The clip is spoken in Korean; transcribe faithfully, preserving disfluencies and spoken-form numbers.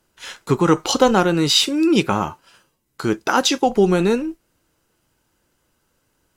그거를 퍼다 나르는 심리가 그 따지고 보면은